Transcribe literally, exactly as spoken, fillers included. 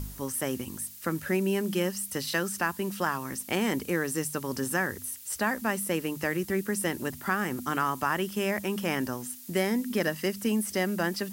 savings. From premium gifts to show-stopping flowers and irresistible desserts, start by saving thirty-three percent with Prime on all body care and candles. Then get a fifteen-stem bunch of